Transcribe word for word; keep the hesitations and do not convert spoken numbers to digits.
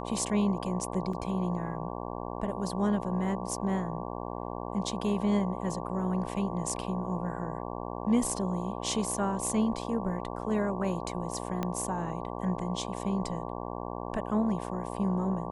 She strained against the detaining arm, but it was one of Ahmed's men, and she gave in as a growing faintness came over her. Mistily, she saw Saint Hubert clear a way to his friend's side, and then she fainted, but only for a few moments.